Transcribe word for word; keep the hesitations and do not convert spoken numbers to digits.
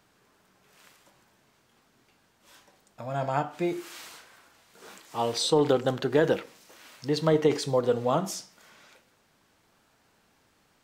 And when I'm happy, I'll solder them together. This might take more than once,